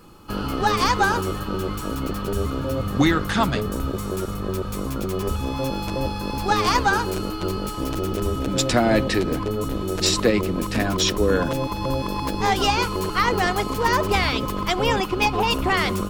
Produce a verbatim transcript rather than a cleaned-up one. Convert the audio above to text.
Whatever. We're coming. Whatever. I was tied to the stake in the town square. Oh, yeah? I run with Swell Gang, and we only commit hate crimes.